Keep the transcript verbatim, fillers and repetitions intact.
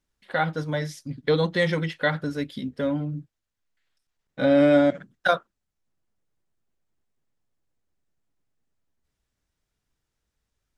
Cartas, mas eu não tenho jogo de cartas aqui, então. ah, tá.